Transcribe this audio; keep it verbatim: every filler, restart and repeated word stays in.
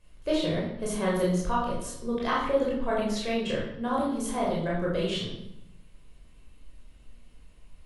Fisher, his hands in his pockets, looked after the departing stranger, nodding his head in reprobation.